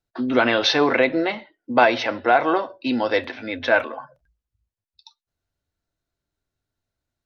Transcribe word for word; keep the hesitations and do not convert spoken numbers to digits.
Durant el seu regne va eixamplar-lo i modernitzar-lo.